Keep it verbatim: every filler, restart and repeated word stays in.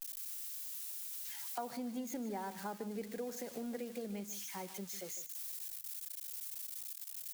Auch in diesem Jahr haben wir große Unregelmäßigkeiten fest.